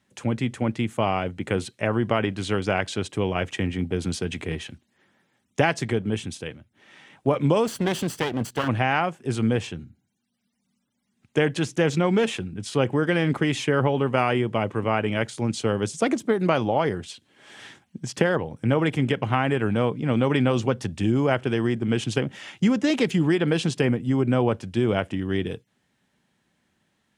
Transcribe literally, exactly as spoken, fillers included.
twenty twenty-five because everybody deserves access to a life-changing business education. That's a good mission statement. What most mission statements don't have is a mission. They're just, there's no mission. It's like, we're going to increase shareholder value by providing excellent service. It's like it's written by lawyers. It's terrible. And nobody can get behind it or know, you know, nobody knows what to do after they read the mission statement. You would think if you read a mission statement, you would know what to do after you read it.